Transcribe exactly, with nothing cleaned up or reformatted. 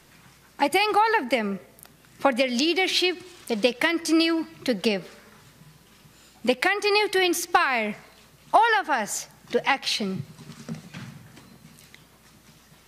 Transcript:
I thank all of them for their leadership that they continue to give. They continue to inspire all of us to action.